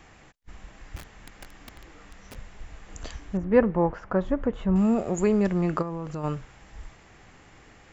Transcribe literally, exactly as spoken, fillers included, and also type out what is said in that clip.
sberbox скажи почему вымер мегалодон